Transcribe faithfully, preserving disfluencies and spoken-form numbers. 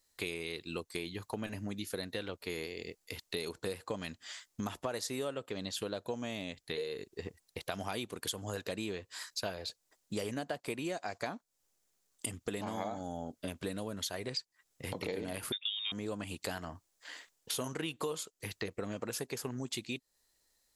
que lo que ellos comen es muy diferente a lo que este, ustedes comen. Más parecido a lo que Venezuela come, este, eh, estamos ahí porque somos del Caribe, ¿sabes? Y hay una taquería acá, en pleno, en pleno Buenos Aires. Este, okay. Una vez fui con un amigo mexicano. Son ricos, este, pero me parece que son muy chiquitos.